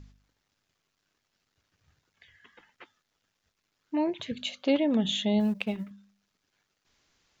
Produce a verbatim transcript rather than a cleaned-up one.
мультик четыре машинки